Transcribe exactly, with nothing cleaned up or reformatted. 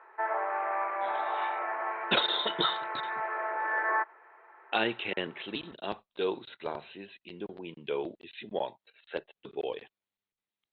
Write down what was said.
"I can clean up those glasses in the window if you want," said the boy.